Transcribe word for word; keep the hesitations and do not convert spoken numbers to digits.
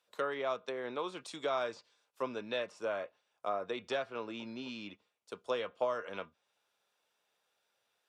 Curry out there. And those are two guys from the Nets that uh, they definitely need to play a part in a